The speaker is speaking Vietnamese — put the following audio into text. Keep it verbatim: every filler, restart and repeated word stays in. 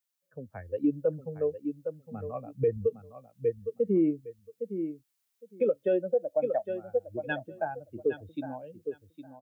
không phải là yên tâm không đâu, yên tâm không mà đâu. Nó là bền vững, mà nó là bền vững. Thế thì thế thì cái luật chơi nó rất là quan trọng. Mà Việt Nam chúng ta thì tôi phải xin nói, tôi phải xin nói